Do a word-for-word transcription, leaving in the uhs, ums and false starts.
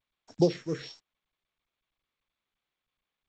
بص بص